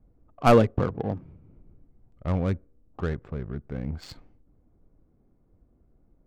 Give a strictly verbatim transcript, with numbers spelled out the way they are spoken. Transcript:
I like purple. I don't like grape flavored things.